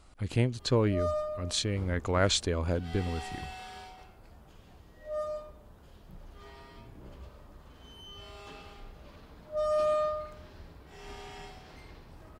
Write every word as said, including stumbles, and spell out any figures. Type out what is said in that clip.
I came to tell you on seeing that Glassdale had been with you.